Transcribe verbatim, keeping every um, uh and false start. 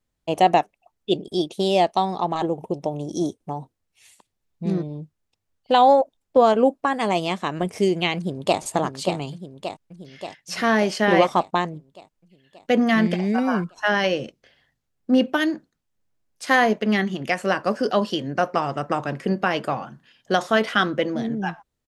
ไหนจะแบบสินอีกที่จะต้องเอามาลงทุนตรงนี้อีกเนาะอืมอืมแล้วตัวรูปปั้นอะไรเงี้ยค่ะ มันคืองานหินแกะสลักใช่ไหมใช่ใช่หรือว่าเขาปั้นเป็นงาอืนแกะสลักมใช่มีปั้นใช่เป็นงานหินแกะสลักก็คือเอาหินต่อต่อต่อต่อกันขึ้นไปก่อนแล้วค่อยทำเป็นเหอืมมือนแบบ